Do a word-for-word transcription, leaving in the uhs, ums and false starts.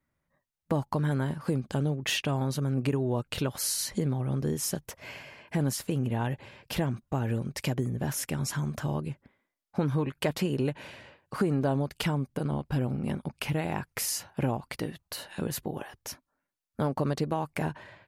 Bakom henne skymtar Nordstan som en grå kloss i morgondiset. Hennes fingrar krampar runt kabinväskans handtag. Hon hulkar till, skyndar mot kanten av perrongen och kräks rakt ut över spåret. När hon kommer tillbaka